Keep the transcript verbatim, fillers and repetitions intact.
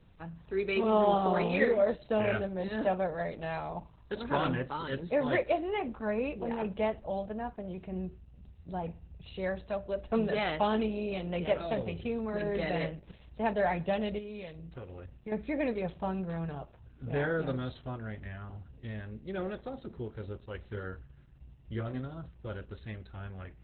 Three babies oh, in four years. You are so yeah. in the midst yeah. of it right now. It's fun. It's, it's it, like, isn't it great yeah. when they get old enough and you can, like, share stuff with them that's yes. funny and they yes. get oh, sense of humor and it. They have their identity and totally. You know, if you're going to be a fun grown up. They're yeah. the most fun right now, and you know, and it's also cool because it's like they're young enough, but at the same time, like